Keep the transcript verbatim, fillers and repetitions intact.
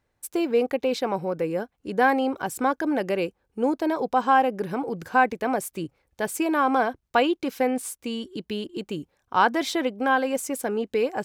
नमस्ते वेङ्कटेशमहोदय, इदानीम् अस्माकं नगरे नूतन उपाहारगृहम् उद्घाटितम् अस्ति, तस्य नाम पै टिफिन्स् ति इपि इति, आदर्श ऋग्णालयस्य समीपे अस्ति।